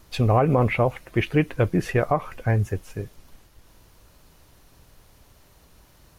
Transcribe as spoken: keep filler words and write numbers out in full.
Nationalmannschaft bestritt er bisher acht Einsätze.